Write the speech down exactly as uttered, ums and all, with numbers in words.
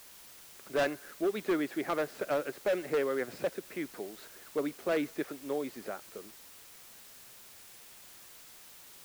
then what we do is we have a, a experiment here where we have a set of pupils where we place different noises at them.